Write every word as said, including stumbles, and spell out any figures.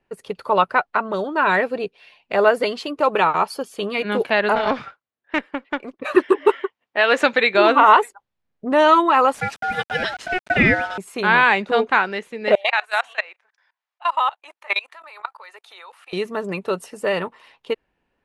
que tu coloca a mão na árvore, elas enchem teu braço, assim, aí Não tu... quero, ah, não. Elas são perigosas? Raspa. Não, elas... em cima. Ah, então tu... tá, nesse, nesse é. caso eu aceito. Uhum. E tem também uma coisa que eu fiz, mas nem todos fizeram, que